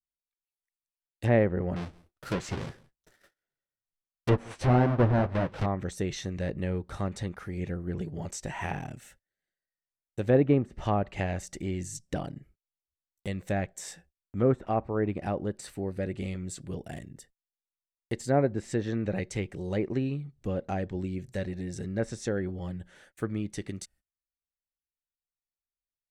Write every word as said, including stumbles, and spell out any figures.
Hey everyone, Chris here. It's time to have that conversation that no content creator really wants to have. The Vetagames podcast is done. In fact, most operating outlets for Vetagames will end. It's not a decision that I take lightly, but I believe that it is a necessary one for me to continue.